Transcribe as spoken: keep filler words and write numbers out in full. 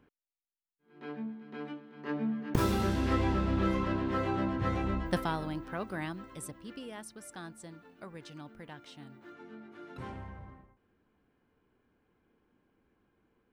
The following program is a P B S Wisconsin original production.